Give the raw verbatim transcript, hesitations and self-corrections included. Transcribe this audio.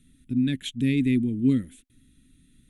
The next day they were worth